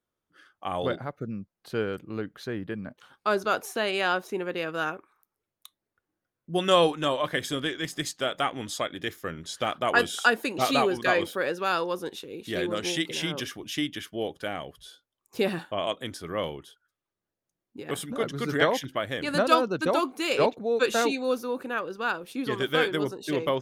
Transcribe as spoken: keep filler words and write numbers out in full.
I'll... Well, it happened to Luke C, didn't it? I was about to say, yeah, I've seen a video of that. Well, no, no. Okay, so this, this, that, that one's slightly different. That, that was. I, I think that, she that, was that going was, for it as well, wasn't she? she yeah, no, she, she out. just, she just walked out. Yeah. Uh, into the road. Yeah. There were some no, good, good reactions dog. by him. Yeah, the no, dog, no, the, the dog, dog did, dog but out. she was walking out as well. She was yeah, on the they, phone, they, they wasn't were, she? They were both.